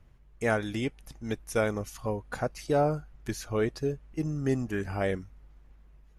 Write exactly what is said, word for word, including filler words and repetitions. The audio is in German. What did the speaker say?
Er lebt mit seiner Frau Katja bis heute in Mindelheim.